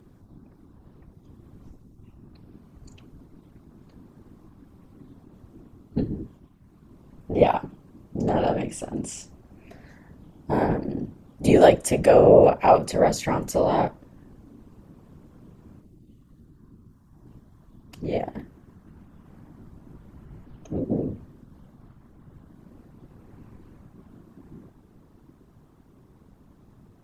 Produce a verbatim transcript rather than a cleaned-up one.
Yeah, no, that makes sense. Um, do you like to go out to restaurants a lot? Yeah. Mhm.